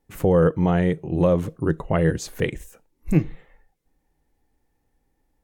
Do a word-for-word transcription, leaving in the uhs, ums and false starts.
for My Love Requires Faith. Hmm.